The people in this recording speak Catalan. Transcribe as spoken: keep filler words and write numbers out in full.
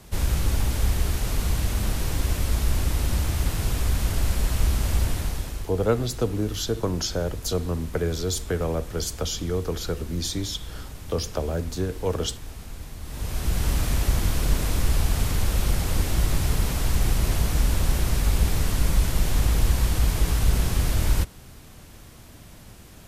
Podran establir-se concerts amb empreses per a la prestació dels servicis d'hostalatge o restauració.